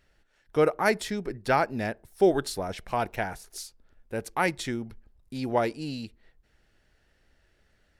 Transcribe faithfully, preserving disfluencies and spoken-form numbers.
Go to itube.net forward slash podcasts. That's iTube, E Y E